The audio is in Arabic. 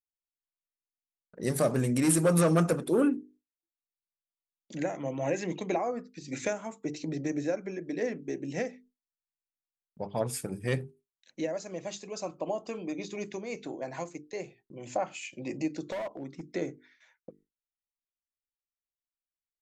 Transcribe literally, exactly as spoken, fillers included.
ينفع بالانجليزي برضه زي ما انت بتقول؟ لا، ما ما هو لازم يكون بالعربي، بس فيها حرف بت- بيتقال بال- بالايه بالهاء. وحرف اله. يعني مثلا ما ينفعش تقول مثلا طماطم بيجي تقول توميتو، يعني حرف التاء ما ينفعش، دي, دي تطاء ودي تاء.